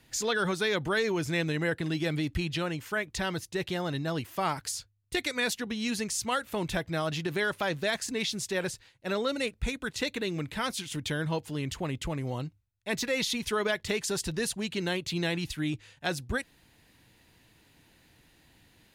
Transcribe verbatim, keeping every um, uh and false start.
Slugger Jose Abreu was named the American League M V P, joining Frank Thomas, Dick Allen, and Nellie Fox. Ticketmaster will be using smartphone technology to verify vaccination status and eliminate paper ticketing when concerts return, hopefully in twenty twenty-one. And today's She Throwback takes us to this week in nineteen ninety-three as Brit...